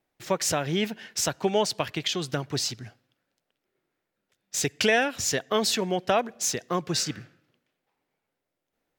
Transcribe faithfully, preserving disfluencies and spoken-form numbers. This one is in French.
Une fois que ça arrive, ça commence par quelque chose d'impossible. C'est clair, c'est insurmontable, c'est impossible.